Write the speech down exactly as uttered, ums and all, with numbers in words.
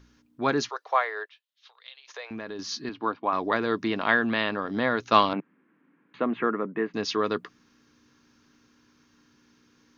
what is required for anything that is, is worthwhile, whether it be an Ironman or a marathon, some sort of a business or other.